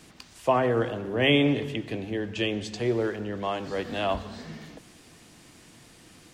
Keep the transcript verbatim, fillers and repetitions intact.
Fire and Rain, if you can hear James Taylor in your mind right now.